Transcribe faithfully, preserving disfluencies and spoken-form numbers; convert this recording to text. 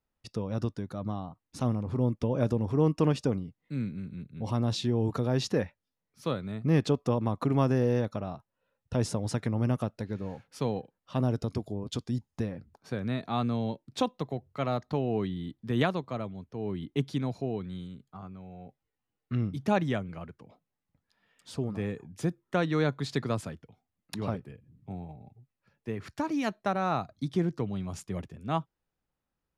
人、宿というかまあサウナのフロント、宿のフロントの人にお話をお伺いして、うんうんうんうん、そうやね。ね、ちょっとまあ車でやから大志さんお酒飲めなかったけど、そう離れたとこちょっと行って、そうやね、あのちょっとこっから遠いで宿からも遠い駅の方にあの、うん、イタリアンがあると。そうで絶対予約してくださいと言われて、はい、うん、でふたりやったらいけると思いますって言われてんな。